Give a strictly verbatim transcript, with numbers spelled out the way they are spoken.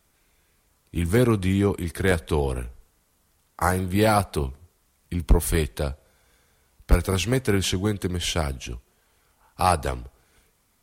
Il vero Dio, il Creatore, ha inviato il profeta per trasmettere il seguente messaggio: Adam,